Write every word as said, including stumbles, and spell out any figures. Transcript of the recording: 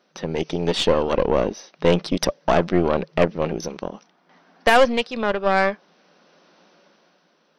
to making the show what it was. Thank you to everyone, everyone who's involved. That was Nikki Motobar.